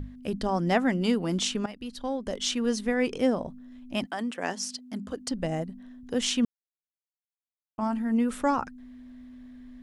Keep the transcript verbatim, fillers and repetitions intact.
A doll never knew when she might be told that she was very ill, and undressed and put to bed, though she might on her new frock.